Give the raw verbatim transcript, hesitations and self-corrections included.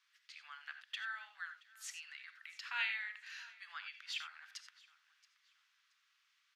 Do you want an epidural? We're seeing that you're pretty tired. We want you to be strong enough to